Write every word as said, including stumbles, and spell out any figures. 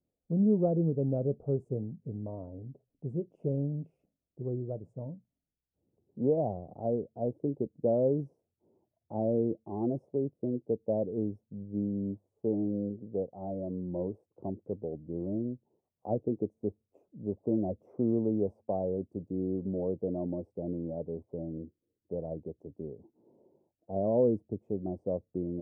When you're writing with another person in mind, does it change the way you write a song? Yeah, I, I think it does. I honestly think that that is the thing that I am most comfortable doing. I think it's the, the thing I truly aspire to do more than almost any other thing that I get to do. I always pictured myself being